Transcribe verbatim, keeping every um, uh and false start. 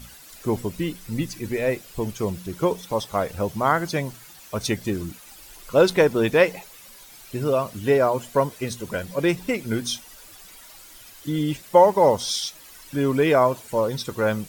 Gå forbi mit e b a punktum d k skråstreg help marketing og tjek det ud. Redskabet i dag, det hedder Layout from Instagram, og det er helt nyt. I forgårs blev layout for Instagram